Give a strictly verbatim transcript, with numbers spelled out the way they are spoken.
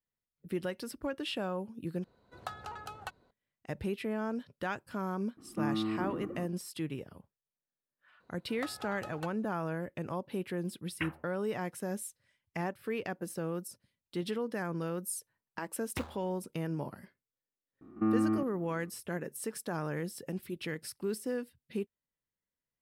If you'd like to support the show, you can at patreon.com slash howitendstudio. Our tiers start at one dollar, and all patrons receive early access, ad-free episodes, digital downloads, access to polls, and more. Physical rewards start at six dollars and feature exclusive Patreon